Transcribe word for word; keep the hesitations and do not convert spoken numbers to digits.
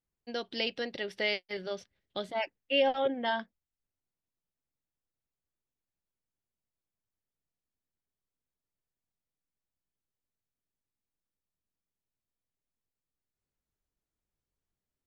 haciendo pleito entre ustedes dos. O sea, ¿qué onda?